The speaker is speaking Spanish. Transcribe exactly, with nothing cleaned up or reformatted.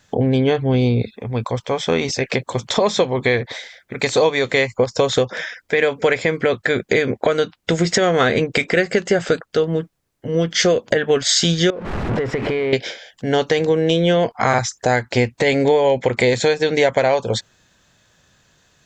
Un niño es muy, es muy costoso y sé que es costoso porque, porque es obvio que es costoso. Pero, por ejemplo, que, eh, cuando tú fuiste mamá, ¿en qué crees que te afectó mu- mucho el bolsillo desde que no tengo un niño hasta que tengo, porque eso es de un día para otro?